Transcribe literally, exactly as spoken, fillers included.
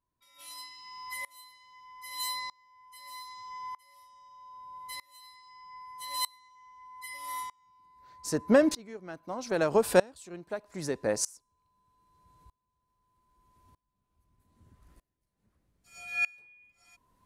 Cette même figure maintenant, je vais la refaire sur une plaque plus épaisse.